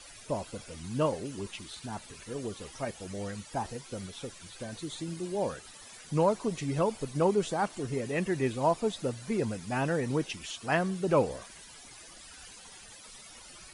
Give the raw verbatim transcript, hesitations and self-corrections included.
thought that the no which he snapped at her was a trifle more emphatic than the circumstances seemed to warrant. Nor could she help but notice after he had entered his office the vehement manner in which he slammed the door.